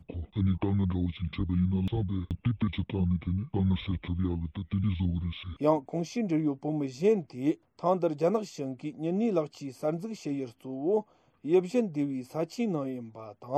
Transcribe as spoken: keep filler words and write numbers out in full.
Hani tanga gawsin chebe ina sabe tipe chatani tene tanga se chobiabe ta tili zogrese. Yang kongshin riyo pome jenti tandar janak shanki nyani lakchi sanzik shayir suwo yebshen dewi sachi na yinba